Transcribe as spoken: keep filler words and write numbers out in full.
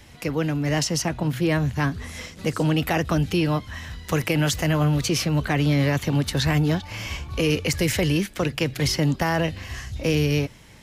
Que bueno, me das esa confianza de comunicar contigo, porque nos tenemos muchísimo cariño desde hace muchos años. Eh, estoy feliz porque presentar... Eh,